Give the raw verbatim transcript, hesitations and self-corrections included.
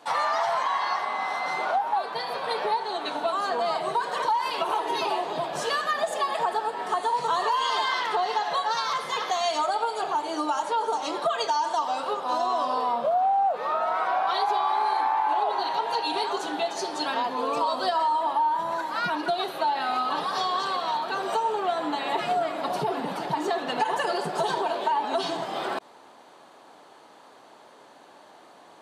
아, 댄스 브레이크 해야 되는데 무반주. 아, 네. 무반주 저희 쉬어가는 시간을 가져보, 가져보도록 하겠습니다. 아, 저희가 뽕 했을 때 여러분들 반이 너무 아쉬워서 앵콜이 나왔나 봐요, 뽕. 아. 아니, 저는 여러분들이 깜짝 이벤트 준비해주신 줄 알고. 아, 저도요. 아, 감동했어요. 아, 깜짝 놀랐네. 어떻게 하면 되지? 다시 하면 되나? 깜짝 놀라서 꺼져버렸다.